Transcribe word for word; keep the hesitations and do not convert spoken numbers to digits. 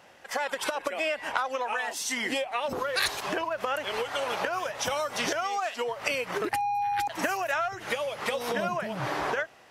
Traffic stop again, I will arrest you. Yeah, I'll arrest you. Do it, buddy. And we're going to do it. Charge you. Do it. Your ignorance. Do it, Ode. Go it. Go for it. Do it.